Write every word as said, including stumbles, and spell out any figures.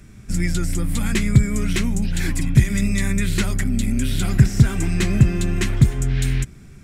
За слова не вывожу, тебе меня не жалко, мне не жалко самому.